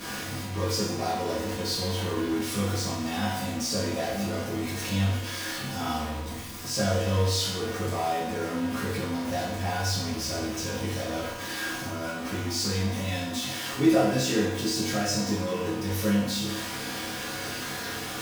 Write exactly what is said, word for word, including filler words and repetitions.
books of the Bible, like epistles, where we would focus on that and study that throughout the week of camp. Um, Salad Hills would provide their own curriculum like that in the past, and we decided to pick that up uh, previously. And we thought this year just to try something a little bit different.